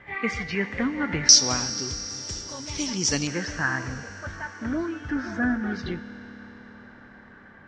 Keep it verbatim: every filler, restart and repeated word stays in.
esse dia tão abençoado. Feliz aniversário. Muitos anos de